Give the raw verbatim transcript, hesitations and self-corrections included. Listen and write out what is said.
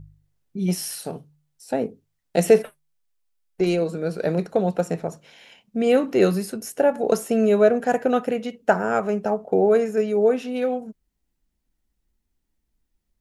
Isso. Isso aí. Aí você, Deus, meus, é muito comum os pacientes falarem assim, meu Deus, isso destravou. Assim, eu era um cara que eu não acreditava em tal coisa e hoje eu.